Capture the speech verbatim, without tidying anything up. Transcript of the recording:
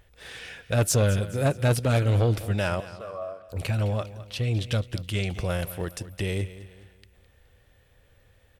That's uh that, that's back on hold for now. I kind of want changed up the game plan for today.